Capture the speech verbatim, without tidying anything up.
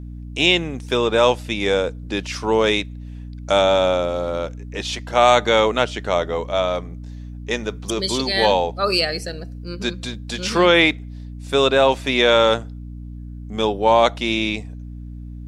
in Philadelphia, Detroit, uh, Chicago, not Chicago, um, in the Blue, blue Wall. Oh, yeah, you said mm-hmm. D- D- Detroit, mm-hmm. Philadelphia, Milwaukee,